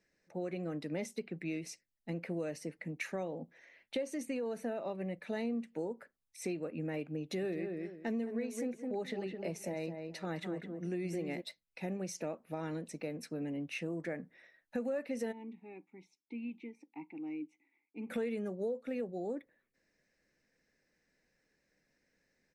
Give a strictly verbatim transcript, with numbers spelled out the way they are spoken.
reporting on domestic abuse and coercive control. Jess is the author of an acclaimed book, See What You Made Me Do, Do. and the and recent, recent quarterly, quarterly essay, essay titled, titled Losing It, Can We Stop Violence Against Women and Children? Her work has earned her prestigious accolades, including the Walkley Award,